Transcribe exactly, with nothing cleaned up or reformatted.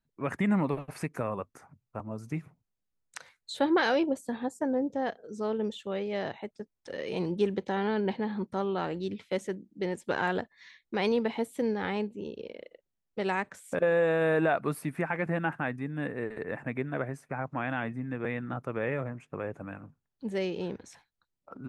واخدين الموضوع في سكة غلط. فاهم قصدي؟ مش فاهمة قوي، بس حاسة ان انت ظالم شوية حتة يعني الجيل بتاعنا ان احنا هنطلع جيل فاسد بنسبة اعلى، مع اني بحس ان عادي. بالعكس. أه لا، بصي، في حاجات هنا احنا عايزين، اه، احنا جيلنا بحس في حاجات معينة عايزين نبين انها طبيعية وهي مش طبيعية تماما. زي ايه مثلا؟